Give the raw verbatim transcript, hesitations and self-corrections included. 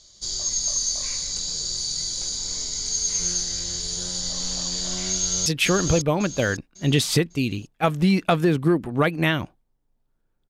Sit short and play Bowman third and just sit Didi of the of this group right now.